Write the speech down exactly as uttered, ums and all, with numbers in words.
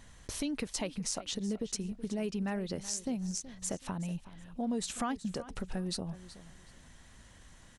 "Think of taking such a liberty with Lady Meredith's things," said Fanny, almost frightened at the proposal.